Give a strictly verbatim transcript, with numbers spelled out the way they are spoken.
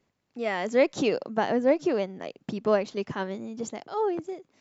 ya it's very cute but it was very cute when like people actually come in and just like oh is it